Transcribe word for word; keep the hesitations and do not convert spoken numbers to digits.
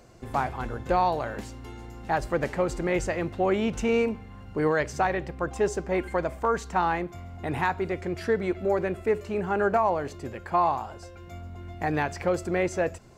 five hundred dollars. As for the Costa Mesa employee team, we were excited to participate for the first time and happy to contribute more than fifteen hundred dollars to the cause. And that's Costa Mesa